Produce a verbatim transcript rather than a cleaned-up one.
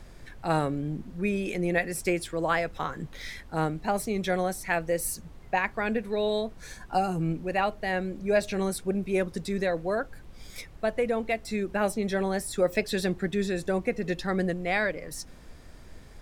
um, we in the United States rely upon. Um, Palestinian journalists have this backgrounded role. Um, without them, U S journalists wouldn't be able to do their work. But they don't get to, Palestinian journalists who are fixers and producers don't get to determine the narratives